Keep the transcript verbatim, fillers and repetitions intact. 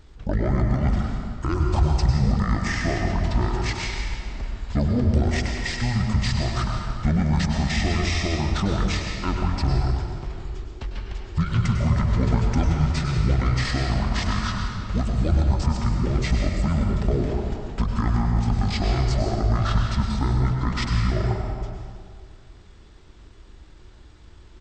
reliability, and continuity of soldering tasks. The robust, sturdy construction delivers precise solder joints every time. The integrated Roman W T one H soldering station with one hundred fifty watts of available power, together with a design for automation chip family H D R.